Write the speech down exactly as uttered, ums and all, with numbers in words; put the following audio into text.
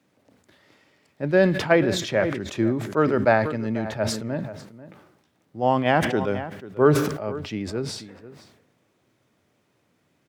And then Titus chapter two, further back in the New Testament, long after the birth of Jesus,